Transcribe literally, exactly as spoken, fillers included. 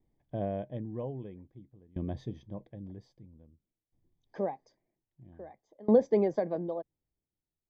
uh, enrolling people in your message, not enlisting them. Correct. Yeah. Correct. Enlisting is sort of a military